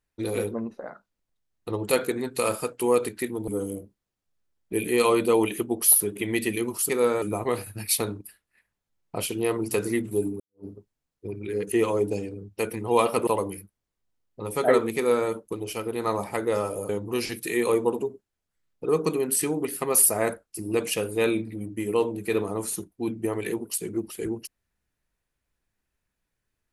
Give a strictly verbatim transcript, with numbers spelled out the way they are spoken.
سيبك انا مني فعلا. أنا متاكد ان انت اخدت وقت كتير من الاي اي ده والايبوكس، كميه الايبوكس كده اللي عملها عشان عشان يعمل تدريب للاي اي ده يعني، لكن هو اخد ورم يعني. انا فاكر قبل ايوه. كده كنا شغالين على حاجه بروجكت اي اي برضو، انا كنت بنسيبه بالخمس ساعات اللاب شغال بيرن كده مع نفسه الكود، بيعمل ايبوكس ايبوكس ايبوكس.